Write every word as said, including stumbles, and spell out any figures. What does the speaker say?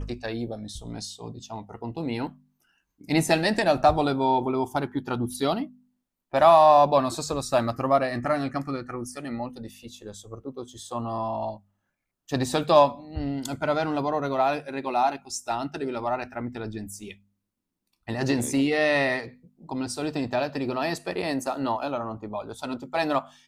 partita I V A mi sono messo, diciamo, per conto mio. Inizialmente in realtà volevo, volevo fare più traduzioni, però, boh, non so se lo sai, ma trovare, entrare nel campo delle traduzioni è molto difficile, soprattutto ci sono... Cioè, di solito, mh, per avere un lavoro regolare, regolare, costante, devi lavorare tramite le agenzie. E le agenzie, come al solito in Italia, ti dicono: hai esperienza? No, e allora non ti voglio. Cioè, non ti prendono...